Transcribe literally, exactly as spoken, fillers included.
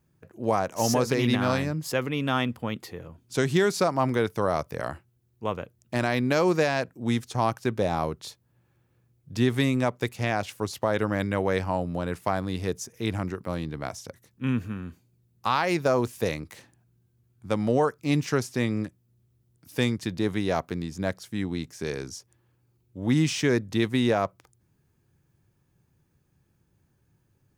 what, almost eighty million? seventy-nine point two. So here's something I'm going to throw out there. Love it. And I know that we've talked about divvying up the cash for Spider-Man No Way Home when it finally hits eight hundred million domestic. Mm-hmm. I, though, think the more interesting thing to divvy up in these next few weeks is we should divvy up